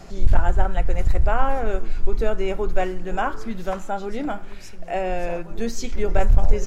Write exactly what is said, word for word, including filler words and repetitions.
qui par hasard ne la connaîtrait pas, euh, auteur des Héros de Val-de-Marne, plus de vingt-cinq volumes, euh, deux cycles urban fantasy.